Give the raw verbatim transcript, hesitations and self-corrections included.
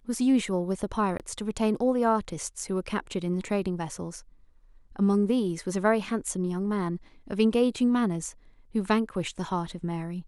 was usual with the pirates to retain all the artists who were captured in the trading vessels. Among these was a very handsome young man of engaging manners, who vanquished the heart of Mary,